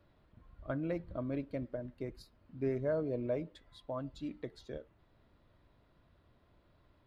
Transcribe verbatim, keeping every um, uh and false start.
Unlike American pancakes, they have a light, spongy texture.